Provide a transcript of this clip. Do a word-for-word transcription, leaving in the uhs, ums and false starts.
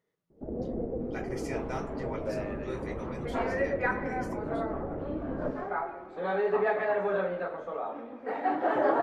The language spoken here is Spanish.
La cristiandad llegó al desarrollo de fenómenos sociales característicos. Se m'avete bianca nervosa venite a consolarmi.